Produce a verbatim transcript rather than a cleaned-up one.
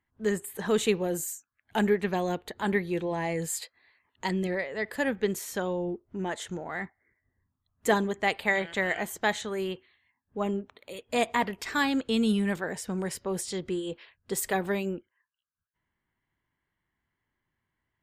this Hoshi was underdeveloped, underutilized, and there there could have been so much more done with that character, especially when it, at a time in a universe when we're supposed to be discovering